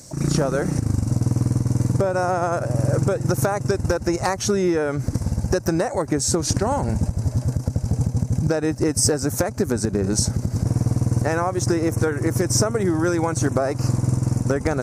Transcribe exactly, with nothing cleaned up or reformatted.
each other. But uh, but the fact that that they actually um, that the network is so strong that it, it's as effective as it is. And obviously, if they're if it's somebody who really wants your bike, they're gonna